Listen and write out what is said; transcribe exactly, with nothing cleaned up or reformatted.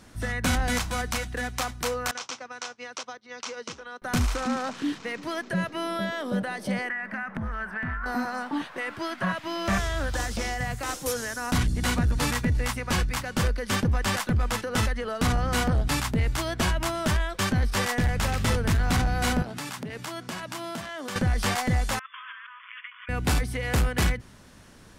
Sem dó, pode trepar pulando, fica mais novinha, safadinha que hoje tu não tá só. Vem pro tabuão da xereca pros menor. Vem pro tabuão da xereca pros menor. E não vai com o movimento em cima da picadura, que hoje tu pode ficar tropa muito louca de loló. Vem pro tabuão da xereca pros menor. Vem pro tabuão da xereca. Meu parceiro, né?